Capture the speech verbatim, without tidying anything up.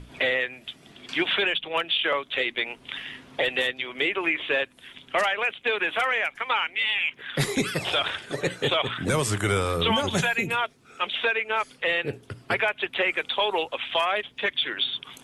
and you finished one show taping, and then you immediately said, all right, let's do this. Hurry up. Come on. Yeah. so, so that was a good... Uh, so I'm setting up. I'm setting up, and I got to take a total of five pictures